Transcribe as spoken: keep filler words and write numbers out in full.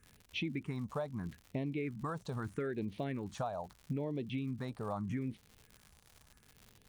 She became pregnant and gave birth to her third and final child, Norma Jean Baker, on June